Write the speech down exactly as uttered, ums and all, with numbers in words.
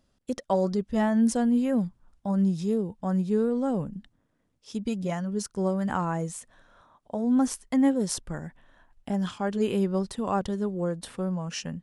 It all depends on you, on you, on you alone. He began with glowing eyes, almost in a whisper, and hardly able to utter the words for emotion.